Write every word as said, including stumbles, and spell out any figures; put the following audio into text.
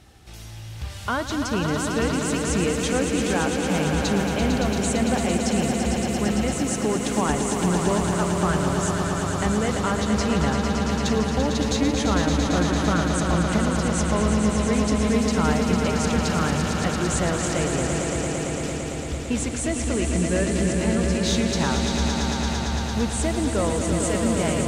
Argentina's thirty-six-year trophy drought came to an end on December eighteenth when Messi scored twice in the World Cup finals and led Argentina to a four to two triumph over France on penalties following a three to three tie in extra time at Lusail Stadium. He successfully converted his penalty shootout with seven goals in seven games.